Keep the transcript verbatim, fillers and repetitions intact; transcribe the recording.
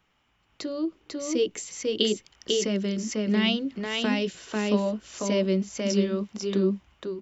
two, six, six, eight, seven, nine, five, four, seven, zero, two.